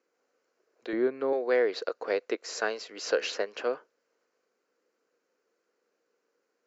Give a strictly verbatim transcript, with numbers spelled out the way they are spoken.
Do you know where is Aquatic Science Research Centre?